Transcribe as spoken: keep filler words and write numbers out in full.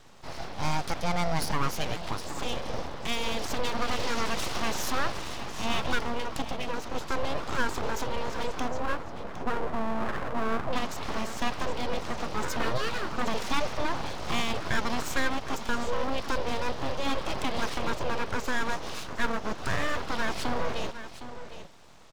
eh, que tiene nuestra base de datos. Sí, eh, el señor gobernador expresó eh, la reunión que tuvimos justamente hace más o menos veinte días, cuando uh, le expresé también mi preocupación por el centro. Eh, Adri sabe que estamos muy también al pendiente, que viajé la semana pasada a Bogotá para Florida.